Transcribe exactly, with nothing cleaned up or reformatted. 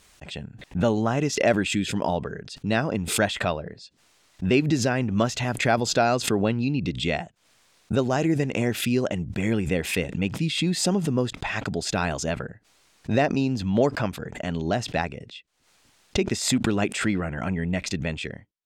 The lightest ever shoes from Allbirds, now in fresh colors. They've designed must-have travel styles for when you need to jet. The lighter-than-air feel and barely-there fit make these shoes some of the most packable styles ever. That means more comfort and less baggage. Take the super light tree runner on your next adventure.